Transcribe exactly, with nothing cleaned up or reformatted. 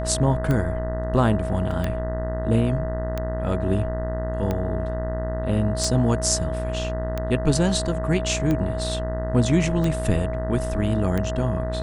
Small cur, blind of one eye, lame, ugly, old, and somewhat selfish, yet possessed of great shrewdness, was usually fed with three large dogs.